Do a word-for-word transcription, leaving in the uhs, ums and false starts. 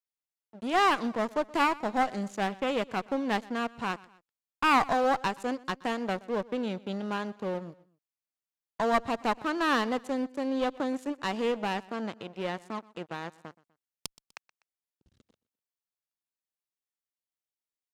Bia nkrofo taa koho nsrahwe ye Kakum National Park a owo Asen Atanda fo finimfin mantom. Owo patakwana na tenten ye kwansin aheba na ediasa ebasa.